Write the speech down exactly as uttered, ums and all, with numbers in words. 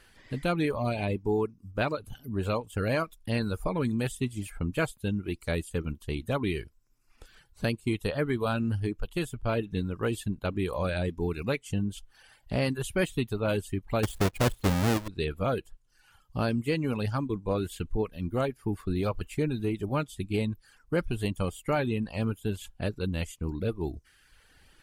The W I A board ballot results are out, and the following message is from Justin, V K seven T W. Thank you to everyone who participated in the recent W I A board elections, and especially to those who placed their trust in me with their vote. I am genuinely humbled by the support and grateful for the opportunity to once again represent Australian amateurs at the national level.